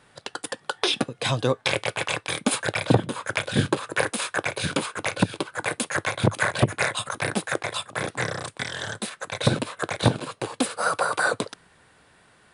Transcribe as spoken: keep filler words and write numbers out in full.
counter.